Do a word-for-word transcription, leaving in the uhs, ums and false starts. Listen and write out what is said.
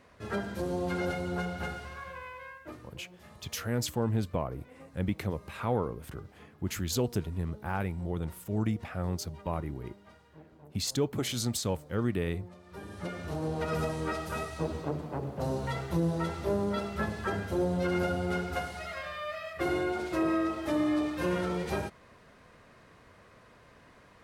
to transform his body and become a power lifter, which resulted in him adding more than forty pounds of body weight. He still pushes himself every day.